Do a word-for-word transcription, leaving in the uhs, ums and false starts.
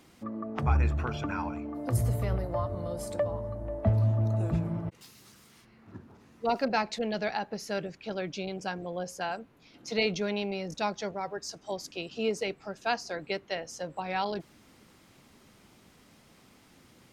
about his personality. What's the family want most of all? Closure. Welcome back to another episode of Killer Genes. I'm Melissa. Today joining me is Doctor Robert Sapolsky. He is a professor, get this, of biology